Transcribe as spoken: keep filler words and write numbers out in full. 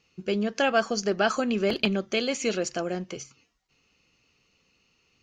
Desempeñó trabajos de bajo nivel en hoteles y restaurantes.